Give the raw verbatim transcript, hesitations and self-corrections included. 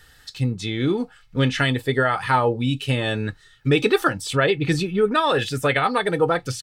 can do when trying to figure out how we can make a difference, right? Because you, you acknowledged it's like, I'm not going to go back to